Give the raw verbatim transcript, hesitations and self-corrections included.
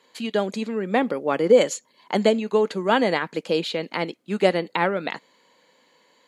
you don't even remember what it is. And then you go to run an application and you get an error message.